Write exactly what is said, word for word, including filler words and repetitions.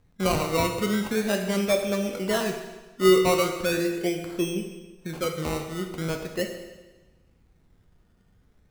Ja, warum hat man das noch egal? Für Arbeitsfälle Funktion ist das noch gut, und das ist